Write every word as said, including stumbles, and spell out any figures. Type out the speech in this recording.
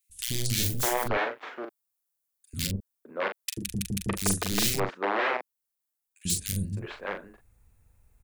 No. Understand.